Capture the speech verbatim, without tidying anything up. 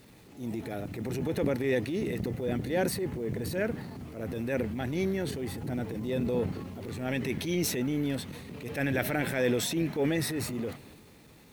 indicada. Que por supuesto a partir de aquí esto puede ampliarse, puede crecer para atender más niños. Hoy se están atendiendo aproximadamente quince niños que están en la franja de los cinco meses y los